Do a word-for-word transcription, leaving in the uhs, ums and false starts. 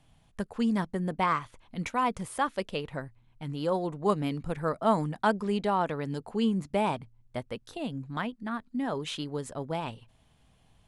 the queen up in the bath and tried to suffocate her, and the old woman put her own ugly daughter in the queen's bed that the king might not know she was away.